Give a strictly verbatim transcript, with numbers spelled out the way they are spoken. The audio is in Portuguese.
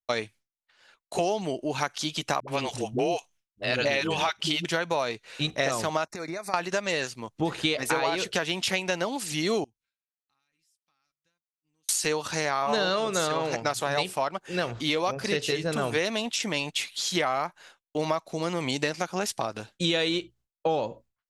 Boy. Como o haki que estava no robô era, era o haki do Joy Boy. Então, essa é uma teoria válida mesmo. Porque Mas eu acho eu... que a gente ainda não viu no seu real, não, não, seu, na sua real Nem... forma. Não, e eu acredito não. veementemente que há uma Akuma no Mi dentro daquela espada. E aí, ó,